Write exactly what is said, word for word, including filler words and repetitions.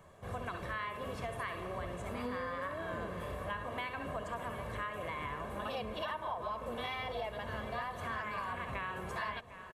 คนหนองคายที่มีเชื้อสายยวนใช่ไหมคะแล้วคุณแม่ก็เป็นคนชอบทำกับข้าวอยู่แล้วเห็นที่อ้ำบอกว่าคุณแม่เรียนมาทางด้านชาติ